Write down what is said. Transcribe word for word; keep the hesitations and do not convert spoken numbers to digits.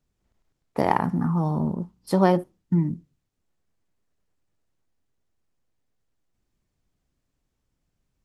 对啊，然后就会嗯。